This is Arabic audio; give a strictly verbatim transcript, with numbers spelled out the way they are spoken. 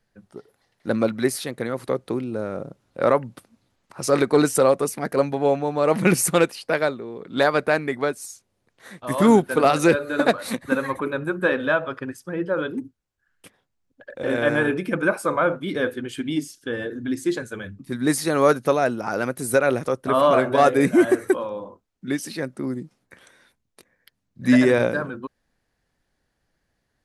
لما البلاي ستيشن كان يقف وتقعد تقول آه، يا رب حصل لي كل الصلوات اسمع كلام بابا وماما يا رب الاسطوانه تشتغل واللعبه تهنج بس اه ده, تتوب ده, في لما- ده, لحظتها. ده لما ده لما كنا بنبدأ اللعبة كان اسمها ايه اللعبة دي؟ انا آه، دي كانت بتحصل معايا في بي في مش في بيس في البلاي ستيشن زمان. في البلاي ستيشن ويقعد يطلع العلامات الزرقاء اللي هتقعد تلف اه حوالين بعض لا دي. عارف اه. بلاي ستيشن اتنين دي لا دي انا جبتها آه، من